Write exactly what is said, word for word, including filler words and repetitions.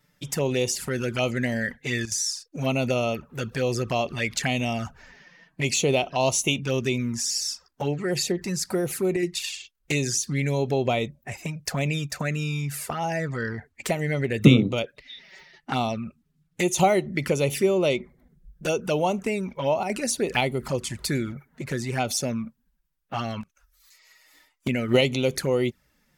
veto list for the governor is one of the, the bills about like trying to make sure that all state buildings over a certain square footage is renewable by, I think, twenty twenty-five, or I can't remember the date, mm. but um, it's hard because I feel like the, the one thing, well, I guess with agriculture too, because you have some, um, you know, regulatory